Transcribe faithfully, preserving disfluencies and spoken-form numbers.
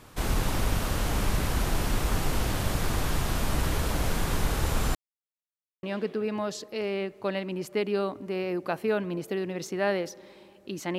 La reunión que tuvimos eh, con el Ministerio de Educación, Ministerio de Universidades y Sanidad